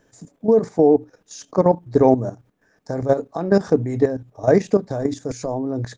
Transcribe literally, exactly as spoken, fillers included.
spoorvol skropdromme, terwyl ander gebiede huis-tot-huis versamelings